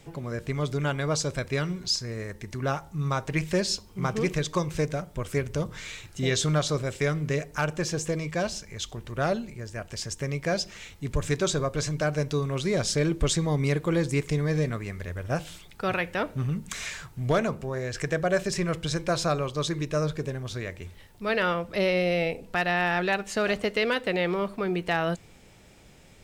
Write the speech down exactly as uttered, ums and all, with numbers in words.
como decimos, de una nueva asociación, se titula Matrices, uh-huh. Matrices con Z, por cierto, sí. y es una asociación de artes escénicas, es cultural y es de artes escénicas, y por cierto se va a presentar dentro de unos días, el próximo miércoles diecinueve de noviembre, ¿verdad? Correcto. Uh-huh. Bueno, pues, ¿qué te parece si nos presentas a los dos invitados que tenemos hoy aquí? Bueno, eh, para hablar sobre este tema tenemos como invitados